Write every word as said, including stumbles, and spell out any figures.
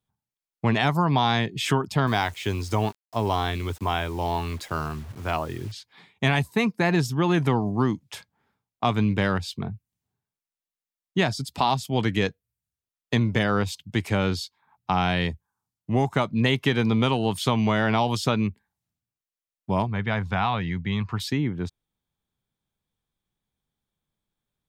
whenever my short-term actions don't align with my long-term values. And I think that is really the root of embarrassment. Yes, it's possible to get embarrassed because I woke up naked in the middle of somewhere and all of a sudden, well, maybe I value being perceived as.